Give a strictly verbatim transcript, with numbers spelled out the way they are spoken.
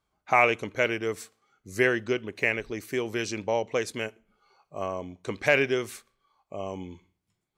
highly competitive, very good mechanically, field vision, ball placement, um, competitive, um,